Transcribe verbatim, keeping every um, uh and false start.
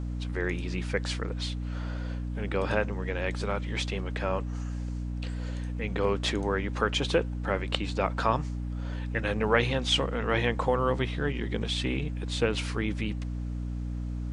It's a very easy fix for this. I'm going to go ahead and we're going to exit out of your Steam account and go to where you purchased it, private keys dot com. And in the right hand so right hand corner over here, you're going to see it says free V